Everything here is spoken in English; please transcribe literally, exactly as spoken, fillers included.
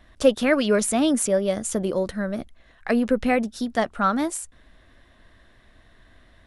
"Take care what you are saying, Celia," said the old hermit. "Are you prepared to keep that promise?"